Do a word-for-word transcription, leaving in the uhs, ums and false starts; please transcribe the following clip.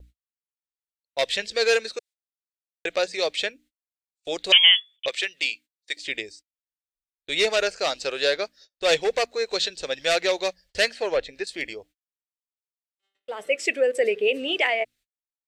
Options में अगर हम इसको, हमारे पास ये option fourth option D sixty days, तो ये हमारा इसका आंसर हो जाएगा। तो आई होप आपको ये क्वेश्चन समझ में आ गया होगा। Thanks for watching this video. Class six से ट्वेल्थ से लेके नीट आया